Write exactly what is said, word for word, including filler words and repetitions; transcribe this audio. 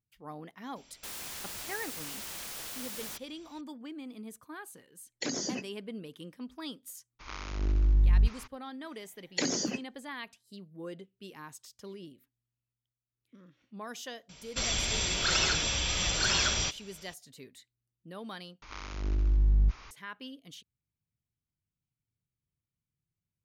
thrown out. Apparently, he had been hitting on the women in his classes, and they had been making complaints. Gabby was put on notice that if he didn't clean up his act, he would be asked to leave. Mm. Marcia did eventually leave. She was destitute. No money. She was happy, and she